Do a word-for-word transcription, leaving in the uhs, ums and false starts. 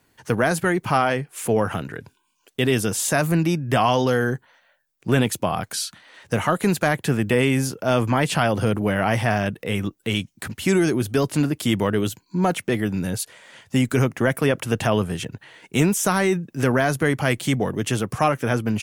the Raspberry Pi four hundred. It is a seventy dollars Linux box that harkens back to the days of my childhood where I had a a computer that was built into the keyboard. It was much bigger than this, that you could hook directly up to the television. Inside the Raspberry Pi keyboard, which is a product that has been